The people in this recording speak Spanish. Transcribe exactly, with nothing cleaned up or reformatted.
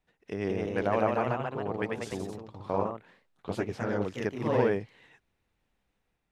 eh, me lavo las manos como por veinte segundos con jabón, cosa que salga cualquier tipo de,